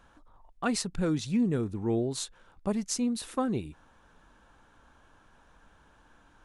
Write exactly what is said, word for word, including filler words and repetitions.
I suppose you know the rules, but it seems funny.